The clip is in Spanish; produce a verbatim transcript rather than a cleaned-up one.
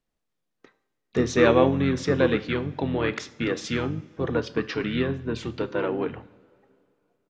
Deseaba unirse a la Legión como expiación por las fechorías de su tatarabuelo.